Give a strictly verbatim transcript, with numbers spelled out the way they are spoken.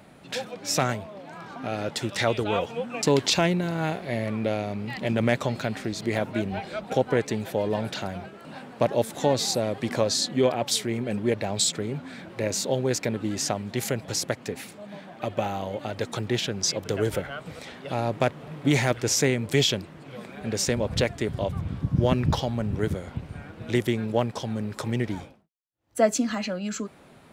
sign uh, to tell the world. So China and, um, and the Mekong countries, we have been cooperating for a long time. But of course, uh, because you're upstream and we're downstream, there's always going to be some different perspective about uh, the conditions of the river. Uh, but we have the same vision and the same objective of one common river, living one common community. 在青海省玉树